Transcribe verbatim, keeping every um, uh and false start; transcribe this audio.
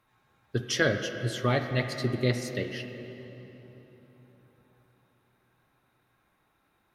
The church is right next to the gas station.